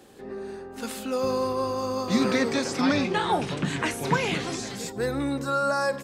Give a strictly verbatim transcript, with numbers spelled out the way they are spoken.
The floor. You did this to me? No, I swear. Spend a life